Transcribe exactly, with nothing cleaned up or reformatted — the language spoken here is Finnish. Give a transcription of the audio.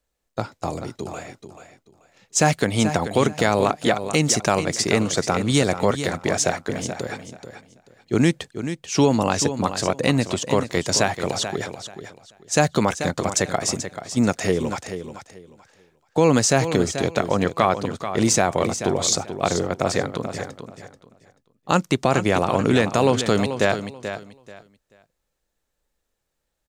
talvi tulee. Sähkön hinta on korkealla ja ensi talveksi ennustetaan vielä korkeampia sähkön hintoja. Jo nyt, jo nyt suomalaiset maksavat ennätyskorkeita sähkölaskuja. Sähkömarkkinat ovat sekaisin, hinnat heiluvat. Kolme sähköyhtiötä on jo kaatunut ja lisää voi olla tulossa, arvioivat asiantuntijat. Antti Parviala on Ylen taloustoimittaja.